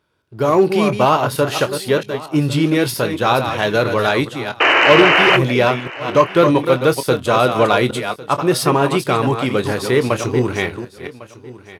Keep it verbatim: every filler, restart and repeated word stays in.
گاؤں کی با اثر شخصیت انجینئر سجاد حیدر وڑائچ اور ان کی اہلیہ ڈاکٹر مقدس سجاد وڑائچ اپنے سماجی کاموں کی وجہ سے مشہور ہیں۔